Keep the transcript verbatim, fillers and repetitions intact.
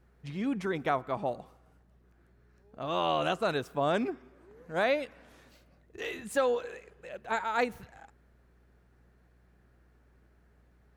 Do you drink alcohol? Oh, that's not as fun, right? So I, I